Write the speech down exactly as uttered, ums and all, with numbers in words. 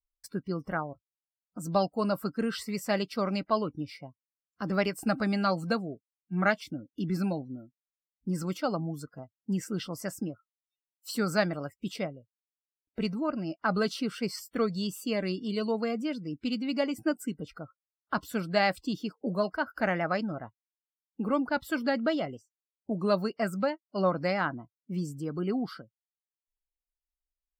— вступил траур. С балконов и крыш свисали черные полотнища, а дворец напоминал вдову, мрачную и безмолвную. Не звучала музыка, не слышался смех. Все замерло в печали. Придворные, облачившись в строгие серые и лиловые одежды, передвигались на цыпочках, обсуждая в тихих уголках короля Вайнора. Громко обсуждать боялись. У главы эс бэ, лорда Иоанна, везде были уши.